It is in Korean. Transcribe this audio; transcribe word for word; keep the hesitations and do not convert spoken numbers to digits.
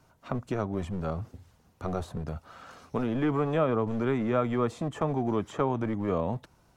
함께하고 계십니다. 반갑습니다. 오늘 일, 이 부는요, 여러분들의 이야기와 신청곡으로 채워드리고요.